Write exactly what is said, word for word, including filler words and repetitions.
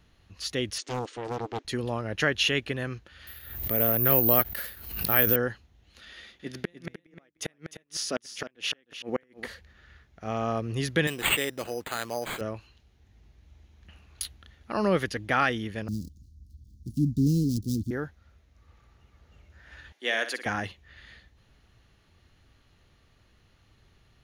stayed still for a little bit too long. I tried shaking him, but uh, no luck either. It's been maybe like ten minutes. I was trying to shake him awake. Um, he's been in the shade the whole time also. I don't know if it's a guy even. If you blow like right here. Yeah, it's a guy.